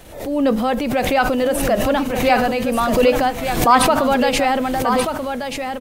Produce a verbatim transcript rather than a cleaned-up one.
पूर्ण भर्ती प्रक्रिया को निरस्त कर पुनः प्रक्रिया करने की मांग को लेकर भाजपा कवर्धा शहर मंडल भाजपा कवर्धा शहर